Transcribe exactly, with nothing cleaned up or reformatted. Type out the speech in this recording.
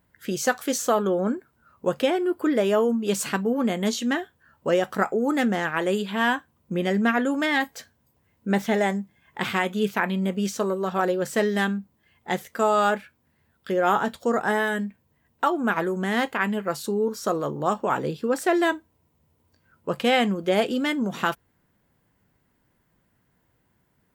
في سقف الصالون، وكانوا كل يوم يسحبون نجمة ويقرؤون ما عليها من المعلومات، مثلا أحاديث عن النبي صلى الله عليه وسلم، أذكار، قراءة قرآن، أو معلومات عن الرسول صلى الله عليه وسلم. وكانوا دائما محافظين